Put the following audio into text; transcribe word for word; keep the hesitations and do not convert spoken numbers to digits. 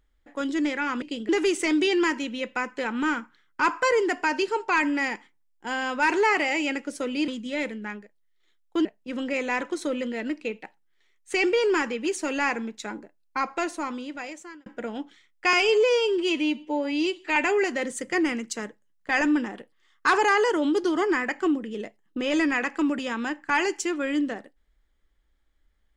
கொஞ்ச நேரம் அமைக்கிங்க. குந்தவி செம்பியன் மாதேவிய பார்த்து, அம்மா அப்பர் இந்த பதிகம் பாடின அஹ் வரலாற எனக்கு சொல்லி ரீதியா இருந்தாங்க, இவங்க எல்லாருக்கும் சொல்லுங்கன்னு கேட்டா. செம்பியன் மாதேவி சொல்ல ஆரம்பிச்சாங்க. அப்பர் சுவாமி வயசான அப்புறம் கைலேங்கிரி போய் கடவுளை தரிசிக்க நினைச்சாரு. கிளம்புனாரு. அவரால் ரொம்ப தூரம் நடக்க முடியல. மேல நடக்க முடியாம களைச்சு விழுந்தாரு.